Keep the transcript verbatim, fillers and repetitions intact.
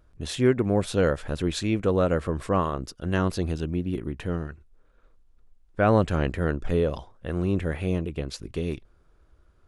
Monsieur de Morcerf has received a letter from Franz announcing his immediate return. Valentine turned pale and leaned her hand against the gate.